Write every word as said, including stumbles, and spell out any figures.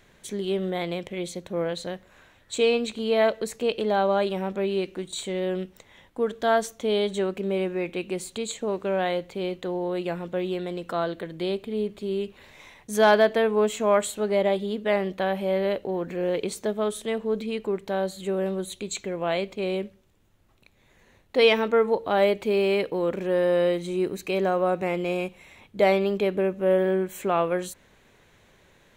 इसलिए मैंने फिर इसे थोड़ा सा चेंज किया। उसके अलावा यहाँ पर ये कुछ कुर्तास थे जो कि मेरे बेटे के स्टिच होकर आए थे, तो यहाँ पर ये मैं निकाल कर देख रही थी। ज़्यादातर वो शॉर्ट्स वगैरह ही पहनता है और इस दफ़ा उसने खुद ही कुर्तास जो हैं वो स्टिच करवाए थे, तो यहाँ पर वो आए थे। और जी उसके अलावा मैंने डाइनिंग टेबल पर फ्लावर्स